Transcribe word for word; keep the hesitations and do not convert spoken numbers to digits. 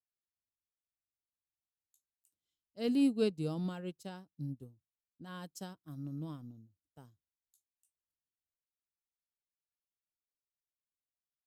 Eluigwe dị ọmarịcha ndo na-acha anụnụ anụnụ taa.